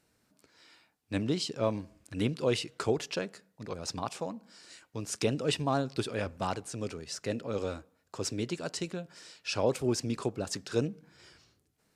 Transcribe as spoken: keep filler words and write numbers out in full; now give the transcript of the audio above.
Nämlich, ähm, nehmt euch CodeCheck und euer Smartphone und scannt euch mal durch euer Badezimmer durch. Scannt eure Kosmetikartikel, schaut, wo ist Mikroplastik drin.